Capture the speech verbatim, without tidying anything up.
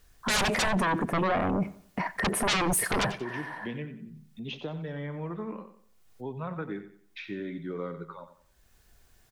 Harikaydı tabii yani. Katılıyorum sana. Çocuk benim eniştem de memurdu. Onlar da bir şeye gidiyorlardı kamp.